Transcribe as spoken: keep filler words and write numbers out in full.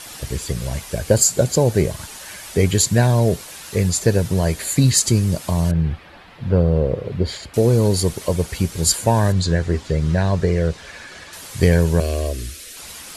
everything like that. That's that's all they are. They just now, instead of like feasting on the the spoils of other people's farms and everything, now they're they're um,